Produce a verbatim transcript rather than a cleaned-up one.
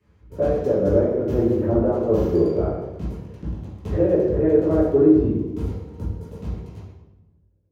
Feitelijk lijkt het een beetje schandaal overdoorgaan. Gerrit, Gerrit, waar is politie?